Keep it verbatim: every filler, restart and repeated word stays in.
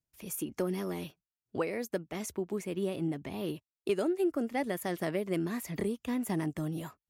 Visito en L A. Where's the best pupusería in the Bay? ¿Y dónde encontrar la salsa verde más rica en San Antonio?